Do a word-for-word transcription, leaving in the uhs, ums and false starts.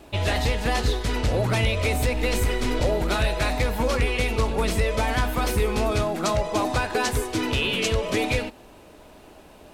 Touch touch, ukanikisi kisi, ukaweka kifuri lingo kuziba nafasi moyo ukaupa ukakasi ili upige